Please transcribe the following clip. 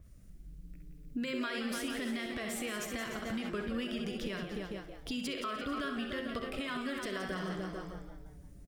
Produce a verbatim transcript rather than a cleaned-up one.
मैं मायूसी कन्नै पैसे आस्तै अपने बटुए गी दिक्खेआ की जे आटो दा मीटर पक्खे आंगर चला दा हा।